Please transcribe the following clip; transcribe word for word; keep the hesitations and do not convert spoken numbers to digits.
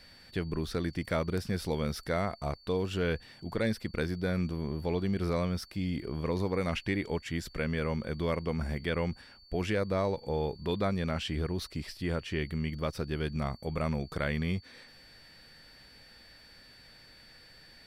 v Bruseli týka adresne Slovenska a to, že ukrajinský prezident Volodymyr Zelenský v rozhovore na štyri oči s premiérom Eduardom Hegerom požiadal o dodanie našich ruských stíhačiek mig dvadsaťdeväť na obranu Ukrajiny.